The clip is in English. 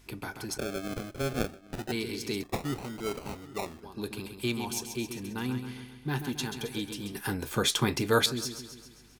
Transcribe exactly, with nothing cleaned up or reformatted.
Baptist the day is day two hundred one, looking at Amos eight and nine, Matthew chapter eighteen and the first twenty verses,